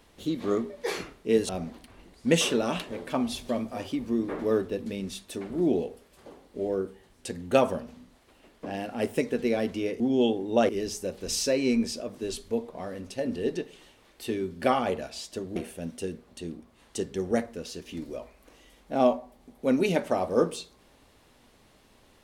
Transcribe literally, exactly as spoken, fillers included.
Hebrew is um, mishlah. It comes from a Hebrew word that means to rule or to govern. And I think that the idea rule light is that the sayings of this book are intended to guide us, to life, and to, to, to direct us, if you will. Now, when we have Proverbs,